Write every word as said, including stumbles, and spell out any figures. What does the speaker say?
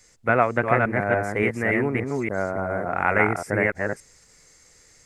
بلعه ده كان آه، سيدنا يونس آه، عليه السلام.